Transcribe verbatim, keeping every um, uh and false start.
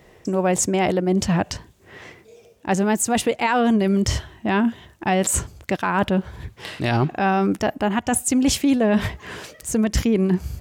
nur weil es mehr Elemente hat. Also wenn man jetzt zum Beispiel R nimmt, ja, als gerade, ja. ähm, da, dann hat das ziemlich viele Symmetrien.